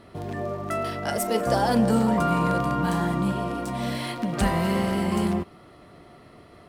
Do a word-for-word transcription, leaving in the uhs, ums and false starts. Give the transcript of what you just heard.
aspettando il mio domani.